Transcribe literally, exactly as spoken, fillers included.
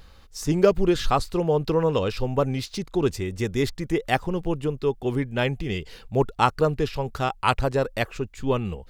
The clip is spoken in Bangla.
সিঙ্গাপুরের স্বাস্থ্য মন্ত্রণালয় সোমবার নিশ্চিত করেছে যে দেশটিতে এখনও পর্যন্ত কোভিড নাইন্টিনে মোট আক্রান্তের সংখ্যা আট হাজার একশো চুয়ান্ন